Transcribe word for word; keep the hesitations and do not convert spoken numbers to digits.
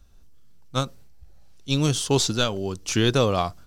那因为说实在，我觉得啦，